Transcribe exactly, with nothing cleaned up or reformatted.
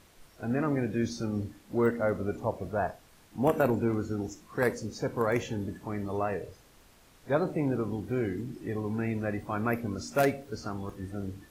And then I'm going to do some work over the top of that. And what that'll do is it'll create some separation between the layers. The other thing that it'll do, it'll mean that if I make a mistake for some reason,